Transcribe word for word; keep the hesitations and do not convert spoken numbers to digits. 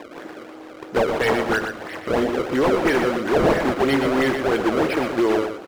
Donc, if you want to get a good one, you can even use the dimension tool